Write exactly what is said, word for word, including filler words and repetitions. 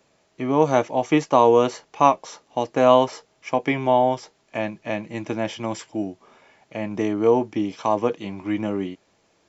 it will have office towers parks hotels shopping malls and an international school and they will be covered in greenery